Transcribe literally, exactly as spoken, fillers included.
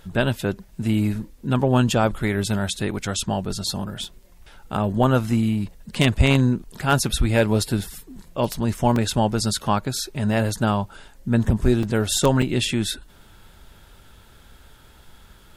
benefit the number one job creators in our state, which are small business owners. Uh, one of the campaign concepts we had was to f- ultimately form a small business caucus, and that has now been completed. There are so many issues